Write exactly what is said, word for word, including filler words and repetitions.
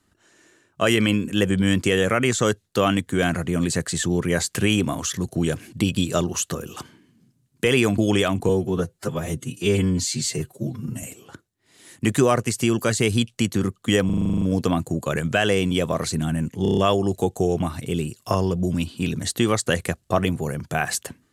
Aiemmin levymyyntiä ja radiosoittoa, nykyään radion lisäksi suuria striimauslukuja digialustoilla. Pelion kuulija on koukutettava heti ensisekunneilla. Nykyartisti julkaisee hittityrkkyjä muutaman kuukauden välein ja varsinainen laulukokooma eli albumi ilmestyy vasta ehkä parin vuoden päästä.